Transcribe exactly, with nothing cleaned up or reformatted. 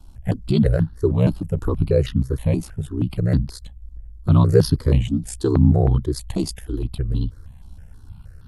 At dinner, the work of the propagation of the faith was recommenced, and on this occasion still more distastefully to me.